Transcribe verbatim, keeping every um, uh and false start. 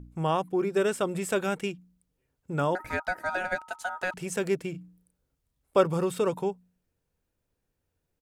मां पूरी तरह समुझी सघां थी। नओं खेत ॻोल्हण में त चिंता थी सघे थी, पर भरोसो रखो।